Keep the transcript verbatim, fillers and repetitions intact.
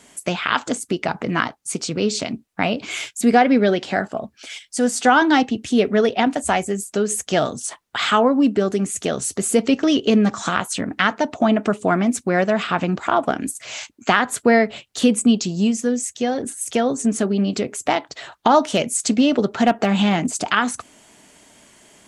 They have to speak up in that situation, right? So we got to be really careful. So a strong I P P, it really emphasizes those skills. How are we building skills specifically in the classroom at the point of performance where they're having problems? That's where kids need to use those skills. skills. And so we need to expect all kids to be able to put up their hands, to ask